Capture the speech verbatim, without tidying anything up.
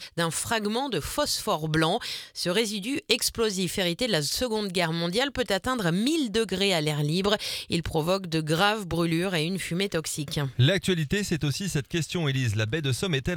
d'un fragment de phosphore blanc. Ce résidu explosif hérité de la Seconde Guerre mondiale peut atteindre mille degrés à l'air libre. Il provoque de graves brûlures et une fumée toxique. L'actualité, c'est aussi cette question, Élise. La baie de Somme est-elle